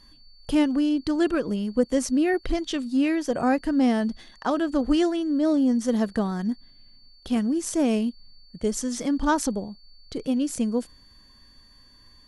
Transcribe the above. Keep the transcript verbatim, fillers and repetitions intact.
Can we deliberately, with this mere pinch of years at our command, out of the wheeling millions that have gone, can we say this is impossible to any single